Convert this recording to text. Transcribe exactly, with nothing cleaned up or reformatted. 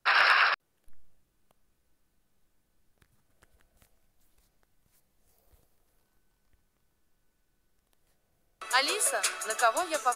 Алиса, на кого я похожа?